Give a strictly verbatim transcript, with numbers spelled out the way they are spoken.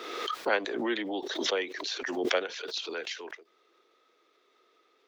and it really will convey considerable benefits for their children.